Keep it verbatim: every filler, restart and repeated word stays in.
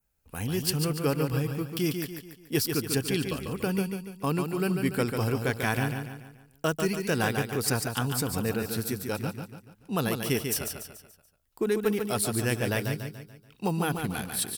तपाईले छनौट गर्नुभएको केक यसको जटिल बनोट अनि अनुकूलन विकल्पहरूका कारण अतिरिक्त लागतको साथ आउँछ भनेर सूचित गर्न मलाई खेद छ। कुनै पनि असुविधाका लागि म माफी माग्छु।